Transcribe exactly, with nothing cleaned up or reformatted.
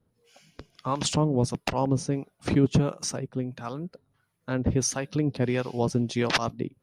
Armstrong was a promising future cycling talent, and his cycling career was in jeopardy.